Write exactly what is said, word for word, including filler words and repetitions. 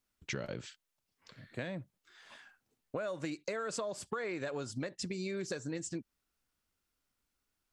drive. Okay. Well, the aerosol spray that was meant to be used as an instant